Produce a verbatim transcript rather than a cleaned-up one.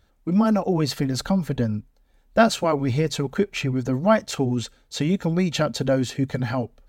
we might not always feel as confident. That's why we're here to equip you with the right tools so you can reach out to those who can help.